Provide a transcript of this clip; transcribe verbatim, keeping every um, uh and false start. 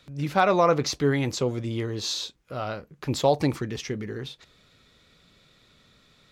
You've had a lot of experience over the years uh, consulting for distributors.